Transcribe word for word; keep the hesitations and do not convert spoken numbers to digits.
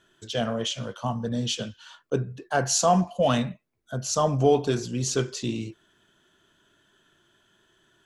generation recombination. But at some point, at some voltage V sub t,